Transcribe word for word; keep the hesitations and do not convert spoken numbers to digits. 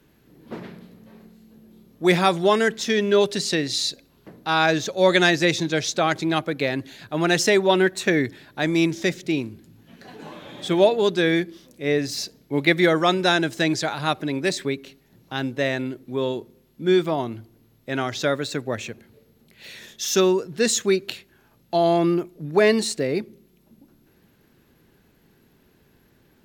We have one or two notices as organizations are starting up again. And when I say one or two, I mean fifteen. So what we'll do is we'll give you a rundown of things that are happening this week, and then we'll move on in our service of worship. So this week on Wednesday,